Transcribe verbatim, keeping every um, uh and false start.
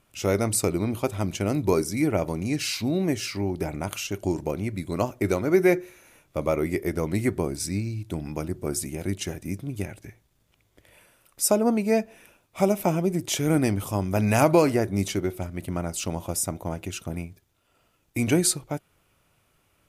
شاید هم سالومه میخواد همچنان بازی روانی شومش رو در نقش قربانی بیگناه ادامه بده و برای ادامه بازی دنبال بازیگر جدید میگرده. سالومه میگه حالا فهمیدید چرا نمیخوام و نباید نیچه بفهمه که من از شما خواستم کمکش کنید. اینجای صحبت